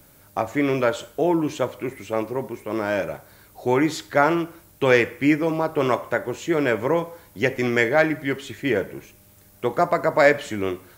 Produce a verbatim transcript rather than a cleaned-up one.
αφήνοντας όλους αυτούς τους ανθρώπους στον αέρα, χωρίς καν το επίδομα των οκτακοσίων ευρώ για την μεγάλη πλειοψηφία τους. Το ΚΚΕ